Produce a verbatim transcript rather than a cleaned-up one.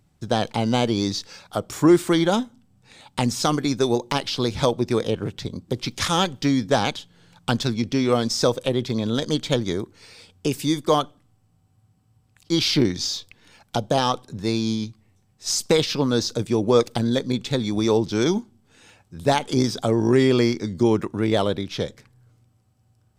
that, and that is a proofreader and somebody that will actually help with your editing. But you can't do that until you do your own self-editing. And let me tell you, if you've got issues about the specialness of your work, and let me tell you, we all do, that is a really good reality check.